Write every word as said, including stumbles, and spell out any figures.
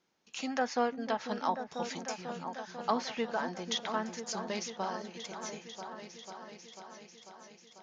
Kinder sollten davon auch profitieren. Ausflüge an den Strand, zum Baseball, et cetera